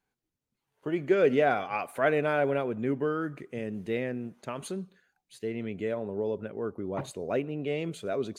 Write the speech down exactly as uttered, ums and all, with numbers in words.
Pretty good, yeah. Uh, Friday night I went out with Newberg and Dan Thompson, Stadium and Gale on the Roll Up Network. We watched the Lightning game, so that was exciting.